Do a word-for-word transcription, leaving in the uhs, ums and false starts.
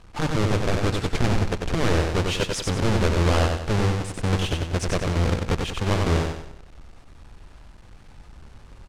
Partly that was returned to Victoria, where ships from England arrived, bringing its commission as governor of British Columbia.